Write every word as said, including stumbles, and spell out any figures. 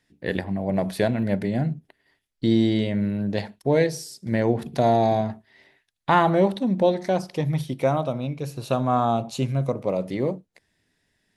Él es una buena opción, en mi opinión. Y mm, después me gusta... Ah, me gusta un podcast que es mexicano también, que se llama Chisme Corporativo.